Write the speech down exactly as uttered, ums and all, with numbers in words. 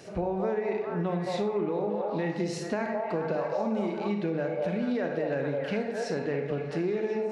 Poveri non solo nel distacco da ogni idolatria della ricchezza e del potere,